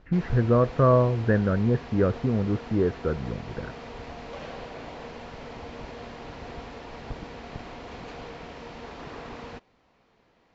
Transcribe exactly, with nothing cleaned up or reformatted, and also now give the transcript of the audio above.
شیش هزار تا زندانی سیاسی اون روز توی استادیوم بودن.